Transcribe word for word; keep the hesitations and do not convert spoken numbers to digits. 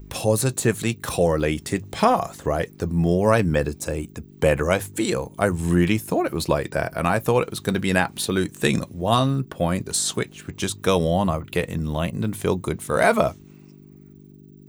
positively correlated path, right? The more I meditate, the better I feel. I really thought it was like that. And I thought it was going to be an absolute thing. At one point, the switch would just go on. I would get enlightened and feel good forever.